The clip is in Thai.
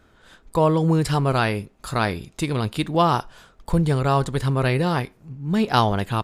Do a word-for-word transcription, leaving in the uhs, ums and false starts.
ก่อนลงมือทำอะไรใครที่กำลังคิดว่าคนอย่างเราจะไปทำอะไรได้ไม่เอานะครับ